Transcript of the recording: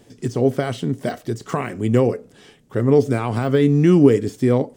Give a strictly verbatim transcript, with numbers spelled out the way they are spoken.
It's old-fashioned theft. It's crime. We know it. Criminals now have a new way to steal